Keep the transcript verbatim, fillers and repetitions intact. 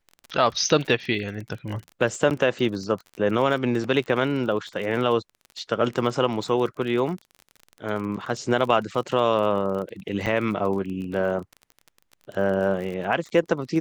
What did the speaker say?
اه بتستمتع فيه يعني انت كمان. بستمتع فيه بالظبط، لان هو انا بالنسبه لي كمان لو اشت... يعني أنا لو اشتغلت مثلا مصور كل يوم، أم، حاسس ان انا بعد فتره الالهام او ال... آه، عارف كده انت لما بتيجي